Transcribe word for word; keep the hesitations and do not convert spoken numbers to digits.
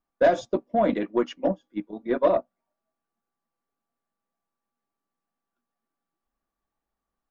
That's the point at which most people give up.